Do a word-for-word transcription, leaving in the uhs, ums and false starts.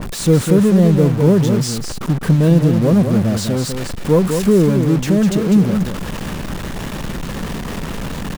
Sir Ferdinando Gorges, who commanded one of the vessels, broke through and returned to England.